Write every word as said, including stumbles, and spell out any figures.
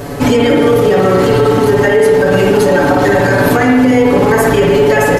Tiene unos diamantitos, unos detalles súper lindos en la parte de acá del frente, con unas piedritas